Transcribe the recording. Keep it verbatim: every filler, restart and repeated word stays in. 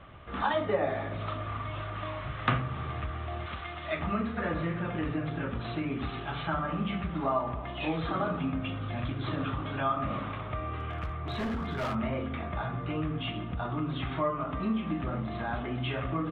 Hi there! É com muito prazer que eu apresento para vocês a sala individual, ou sala V I P, aqui do Centro Cultural América. O Centro Cultural América atende alunos de forma individualizada e de acordo